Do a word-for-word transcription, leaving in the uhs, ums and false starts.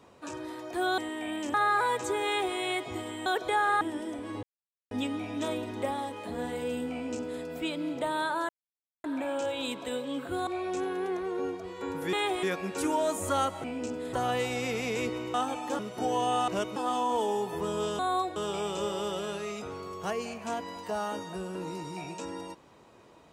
nhưng nay đã thành phiền đã nơi từng góc. Việc Chúa giặt tay ta cắt qua thật ao vời, hãy hát ca ngợi